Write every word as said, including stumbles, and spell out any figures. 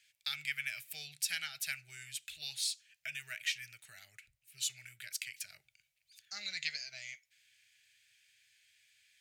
I'm giving it a full ten out of ten woos plus an erection in the crowd for someone who gets kicked out. I'm going to give it an eight.